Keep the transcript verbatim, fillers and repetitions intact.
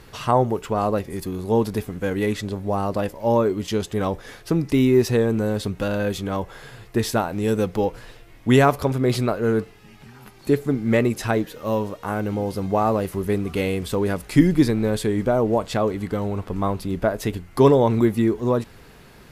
how much wildlife, if there was loads of different variations of wildlife, or it was just, you know, some deers here and there, some bears, you know, this, that and the other. But we have confirmation that there are different many types of animals and wildlife within the game. So we have cougars in there, so you better watch out if you're going up a mountain. You better take a gun along with you, otherwise